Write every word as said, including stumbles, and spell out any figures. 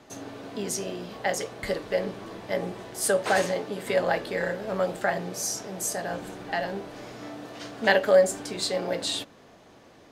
easy as it could have been, and so pleasant you feel like you're among friends instead of at a medical institution, which